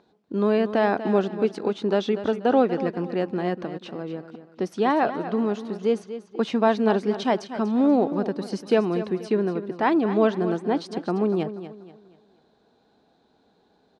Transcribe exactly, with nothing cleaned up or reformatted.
Но это может быть очень даже и про здоровье для конкретно этого человека. То есть я думаю, что здесь очень важно различать, кому вот эту систему интуитивного питания можно назначить, а кому нет.